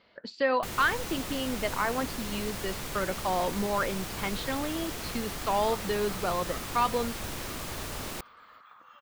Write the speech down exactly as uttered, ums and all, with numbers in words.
So I'm thinking that I want to use this protocol more intentionally to solve those relevant problems